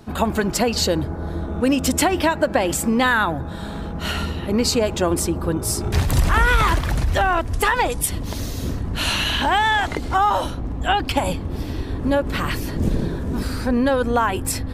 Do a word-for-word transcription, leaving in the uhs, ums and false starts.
Confrontation. We need to take out the base now. Initiate drone sequence. Ah! Oh, damn it! Ah, oh, okay. No path. No light.